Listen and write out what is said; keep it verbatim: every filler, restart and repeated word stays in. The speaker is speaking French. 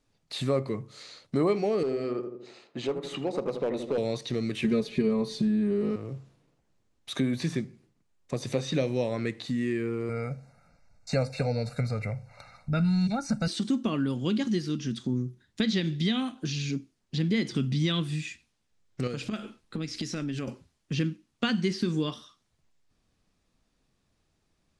T'y vas, quoi. Mais ouais, moi, euh, j'avoue que souvent, ça passe par le sport, hein, ce qui m'a motivé, inspiré, hein, c'est... euh, Parce que, tu sais, c'est... Enfin, c'est facile à voir un mec qui est... euh, qui est inspirant dans un truc comme ça, tu vois. Bah moi, ça passe surtout par le regard des autres, je trouve. En fait, j'aime bien, je, j'aime bien être bien vu. Enfin, je Ouais. sais pas comment expliquer ça, mais genre, j'aime pas décevoir.